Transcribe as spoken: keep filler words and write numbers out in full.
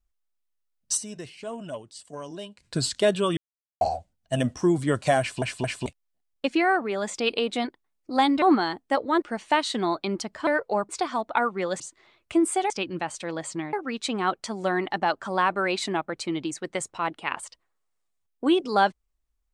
See the show notes for a link to schedule your call and improve your cash flow. If you're a real estate agent, lender that want professional into cover or to help our real estate, consider estate investor listeners reaching out to learn about collaboration opportunities with this podcast. We'd love